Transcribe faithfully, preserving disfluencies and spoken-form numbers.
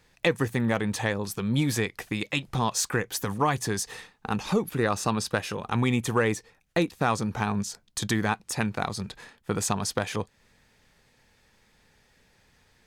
Everything that entails the music, the eight-part scripts, the writers, and hopefully our summer special. And we need to raise eight thousand pounds to do that ten thousand for the summer special.